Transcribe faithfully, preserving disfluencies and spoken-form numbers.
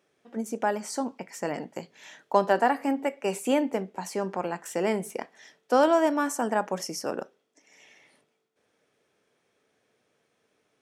principales son excelentes. Contratar a gente que sienten pasión por la excelencia. Todo lo demás saldrá por sí solo.